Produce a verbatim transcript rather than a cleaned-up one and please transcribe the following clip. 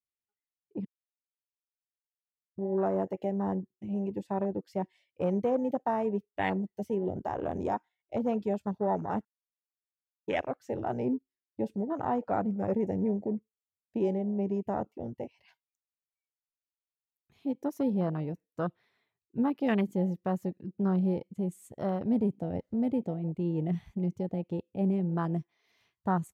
ja tekemään hengitysharjoituksia. En tee niitä päivittäin, mutta silloin tällöin. Ja etenkin jos mä huomaan, että kierroksilla, niin jos mulla on aikaa, niin mä yritän jonkun pienen meditaation tehdä. Hei, tosi hieno juttu. Mäkin olen itse asiassa päässyt noihin siis medito- meditointiin nyt jotenkin enemmän taas